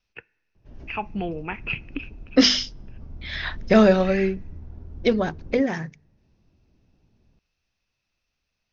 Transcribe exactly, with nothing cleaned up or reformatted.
Khóc mù mắt. Trời ơi, nhưng mà ý là